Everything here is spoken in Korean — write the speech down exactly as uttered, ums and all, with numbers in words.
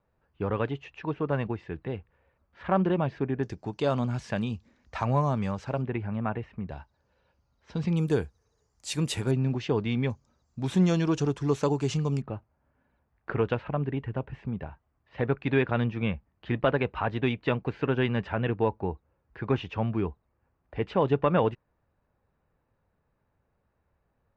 여러 가지 추측을 쏟아내고 있을 때 사람들의 말소리를 듣고 깨어난 하산이 당황하며 사람들을 향해 말했습니다. 선생님들, 지금 제가 있는 곳이 어디이며 무슨 연유로 저를 둘러싸고 계신 겁니까? 그러자 사람들이 대답했습니다. 새벽 기도에 가는 중에 길바닥에 바지도 입지 않고 쓰러져 있는 자네를 보았고 그것이 전부요. 대체 어젯밤에 어디...